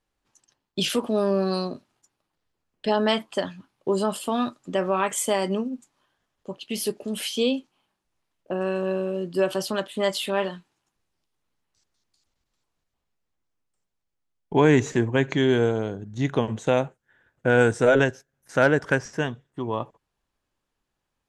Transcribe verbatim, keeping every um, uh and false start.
Il faut qu'on permette aux enfants d'avoir accès à nous pour qu'ils puissent se confier euh, de la façon la plus naturelle. Oui, c'est vrai que euh, dit comme ça, euh, ça allait, ça allait très simple, tu vois.